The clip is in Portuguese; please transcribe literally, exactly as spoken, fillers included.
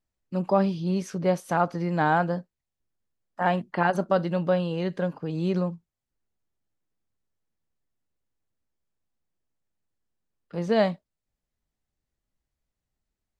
não corre risco de assalto, de nada. Tá em casa, pode ir no banheiro tranquilo. Pois é.